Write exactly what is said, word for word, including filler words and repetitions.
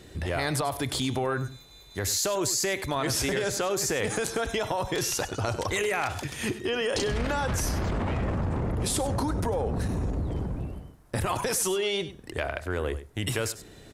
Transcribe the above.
Yeah. Hands off the keyboard. You're so sick, Mondesi. You're so sick. That's what he always says. I love Ilya. Ilya, you're nuts. You're so good, bro. And honestly, yeah, really. He just